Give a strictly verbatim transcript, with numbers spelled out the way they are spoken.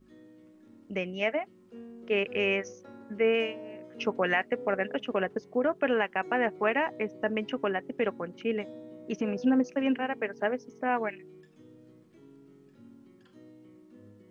de nieve, que es de chocolate por dentro, chocolate oscuro, pero la capa de afuera es también chocolate, pero con chile. Y se me hizo una mezcla bien rara, pero sabes, sí estaba buena.